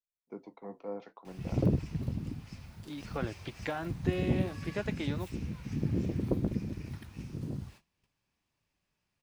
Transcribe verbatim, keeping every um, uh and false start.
¿De tú qué me puedes recomendar? Híjole, picante. Fíjate que yo no.